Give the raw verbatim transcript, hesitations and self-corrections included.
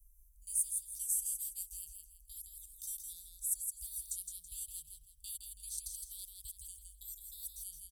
निजाम की सेना में थे और उनकी मां सुल्तान जहां बेगम एक निष्ठावान पत्नी और मां थी।